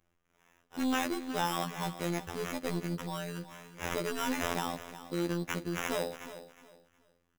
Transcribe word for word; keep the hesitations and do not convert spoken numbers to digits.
He might as well have been a piece of inventory sitting on a shelf waiting to be sold.